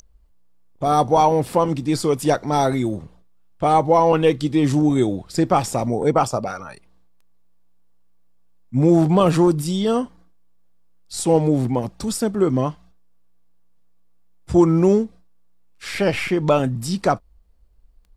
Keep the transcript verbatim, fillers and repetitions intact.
Par rapport à une femme qui te sorti avec mari ou, par rapport à un nèg qui te joué ou, c'est pas ça, moi, et pas ça balaye. Mouvement jodi, son mouvement tout simplement pour nous chercher bandit cap